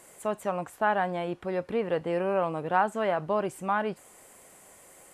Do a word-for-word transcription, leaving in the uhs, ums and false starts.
socijalnog staranja i poljoprivrede i ruralnog razvoja Boris Marić